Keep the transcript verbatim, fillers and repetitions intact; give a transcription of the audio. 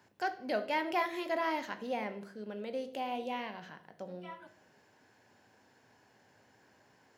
ก็เดี๋ยวแก้มแก้ให้ก็ได้ค่ะพี่แยมคือมันไม่ได้แก้ยากอะค่ะตรง